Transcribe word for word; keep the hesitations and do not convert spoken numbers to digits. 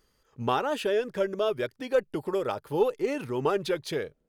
મારા શયનખંડમાં વ્યક્તિગત ટુકડો રાખવો એ રોમાંચક છે.